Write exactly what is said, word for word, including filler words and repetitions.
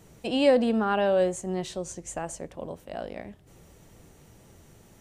The E O D motto is initial success or total failure.